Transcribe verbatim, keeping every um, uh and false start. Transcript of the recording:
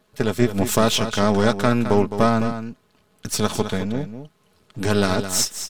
תל אביב מופע השקה, הוא היה כאן באולפן אצל אחותינו, גלץ,